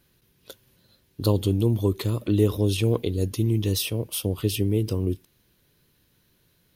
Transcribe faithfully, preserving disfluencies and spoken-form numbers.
Dans de nombreux cas, l'érosion et la dénudation sont résumées dans le